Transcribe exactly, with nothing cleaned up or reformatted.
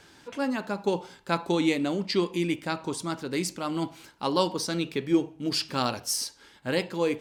Klanja kako, kako je naučio ili kako smatra da je ispravno. Allahov poslanik je bio muškarac. Rekao je